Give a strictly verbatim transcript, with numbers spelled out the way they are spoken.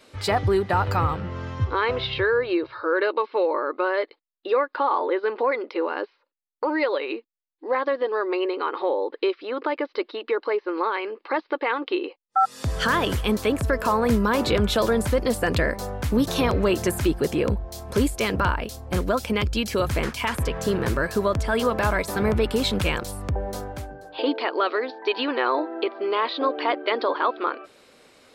jet blue dot com. I'm sure you've heard it before, but your call is important to us. Really. Rather than remaining on hold, if you'd like us to keep your place in line, press the pound key. Hi, and thanks for calling My Gym Children's Fitness Center. We can't wait to speak with you. Please stand by, and we'll connect you to a fantastic team member who will tell you about our summer vacation camps. Hey, pet lovers, did you know it's National Pet Dental Health Month?